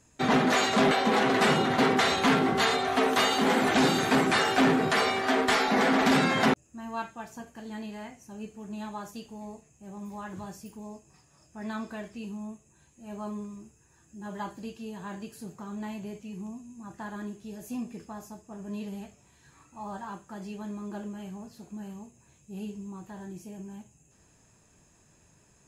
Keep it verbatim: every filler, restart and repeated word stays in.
मैं वार्ड पार्षद कल्याणी राय सभी पूर्णिया वासी को एवं वार्ड वासी को प्रणाम करती हूँ एवं नवरात्रि की हार्दिक शुभकामनाएं देती हूँ। माता रानी की असीम कृपा सब पर बनी रहे और आपका जीवन मंगलमय हो, सुखमय हो, यही माता रानी से मैं